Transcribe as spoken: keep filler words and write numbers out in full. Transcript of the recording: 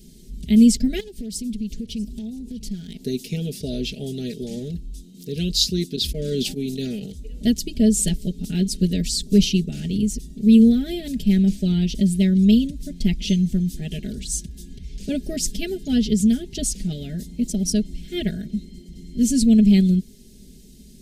And these chromatophores seem to be twitching all the time. They camouflage all night long. They don't sleep as far as we know. That's because cephalopods, with their squishy bodies, rely on camouflage as their main protection from predators. But of course, camouflage is not just color, it's also pattern. This is one of Hanlon's